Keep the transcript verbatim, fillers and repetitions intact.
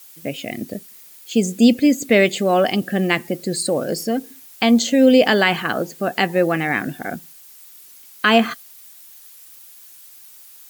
efficient. She's deeply spiritual and connected to Source, and truly a lighthouse for everyone around her. I